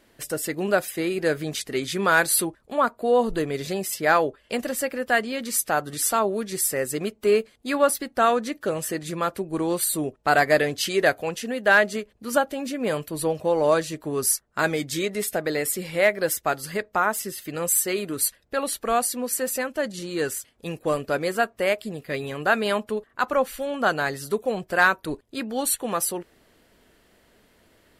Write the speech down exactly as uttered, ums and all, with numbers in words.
Esta segunda-feira, vinte e três de março, um acordo emergencial entre a Secretaria de Estado de Saúde, SESI-M T, e o Hospital de Câncer de Mato Grosso, para garantir a continuidade dos atendimentos oncológicos. A medida estabelece regras para os repasses financeiros pelos próximos sessenta dias, enquanto a mesa técnica em andamento aprofunda a análise do contrato e busca uma solução